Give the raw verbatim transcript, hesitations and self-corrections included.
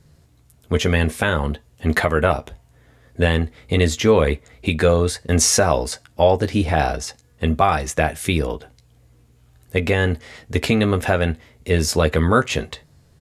which a man found and covered up. Then, in his joy, he goes and sells all that he has and buys that field. Again, the kingdom of heaven is like a merchant